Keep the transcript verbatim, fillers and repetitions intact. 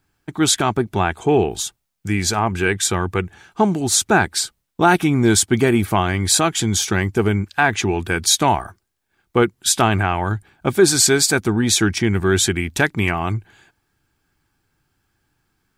Microscopic black holes. These objects are but humble specks, lacking the spaghettifying suction strength of an actual dead star. But Steinhauer, a physicist at the research university Technion,